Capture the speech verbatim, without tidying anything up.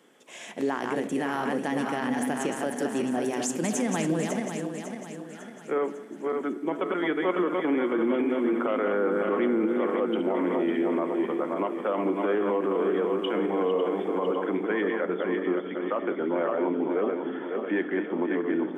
La grădina botanică Anastasie Fățu din Iași. Spuneți-ne mai multe. Noaptea prevegătorilor este un eveniment în care dorim să atragem oamenii în natură. Dacă noaptea muzeilor îi aducem să vadă cântărie care sunt fixate de noi în muzeu, fie că este muzeul